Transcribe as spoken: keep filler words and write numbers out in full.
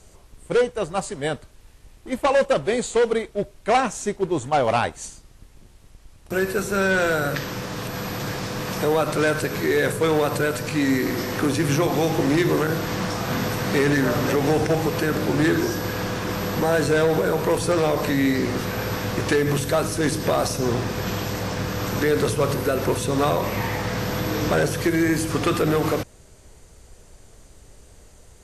Freitas Nascimento. E falou também sobre o clássico dos maiorais. Freitas é, é um atleta que é, foi um atleta que inclusive jogou comigo, né? Ele jogou pouco tempo comigo, mas é um, é um profissional que, que tem buscado seu espaço dentro da sua atividade profissional. Parece que ele disputou também um campeonato.